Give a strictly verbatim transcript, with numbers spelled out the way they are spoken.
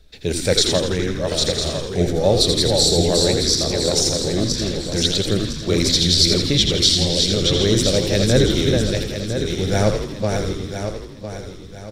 It affects heart rate overall, so if you have a slow heart rate, it's not a rest heart rate. There's different ways to use this medication, but I just want to let you know there are ways that I can medicate it without, without, without, without